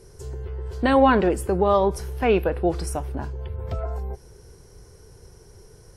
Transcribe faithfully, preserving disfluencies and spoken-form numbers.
No wonder it's the world's favourite water softener.